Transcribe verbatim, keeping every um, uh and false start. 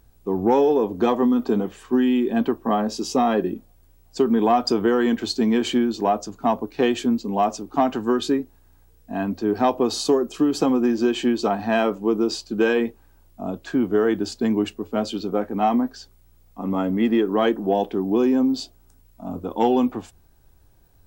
the role of government in a free enterprise society. Certainly lots of very interesting issues, lots of complications, and lots of controversy. And to help us sort through some of these issues, I have with us today uh, two very distinguished professors of economics. On my immediate right, Walter Williams, uh, the Olin Professor.